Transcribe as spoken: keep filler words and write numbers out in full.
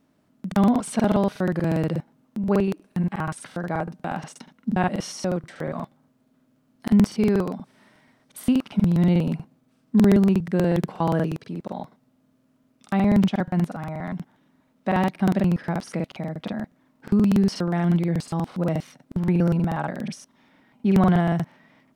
Don't settle for good. Wait and ask for God's best. That is so true. And two, seek community. Really good quality people. Iron sharpens iron. Bad company corrupts good character. Who you surround yourself with really matters. You want to